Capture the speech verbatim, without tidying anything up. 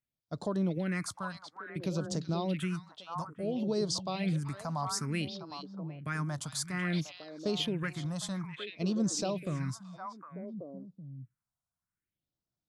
According to one expert, because of technology, the old way of spying has become obsolete. Biometric scans, facial recognition, and even cell phones